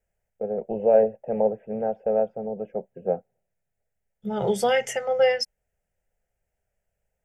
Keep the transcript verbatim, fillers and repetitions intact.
Böyle uzay temalı filmler seversen o da çok güzel. Ha, uzay temalı